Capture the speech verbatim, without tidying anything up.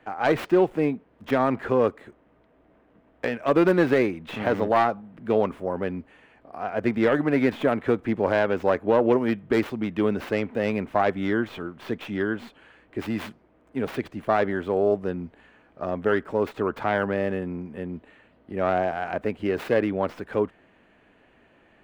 I still think John Cook, and other than his age, mm-hmm. has a lot going for him. And I think the argument against John Cook people have is like, well, wouldn't we basically be doing the same thing in five years or six years? Because he's, you know, sixty-five years old and um, very close to retirement. And, and you know, I, I think he has said he wants to coach.